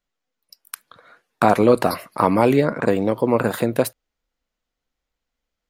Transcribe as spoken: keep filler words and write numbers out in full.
Carlota Amalia reinó como regente hasta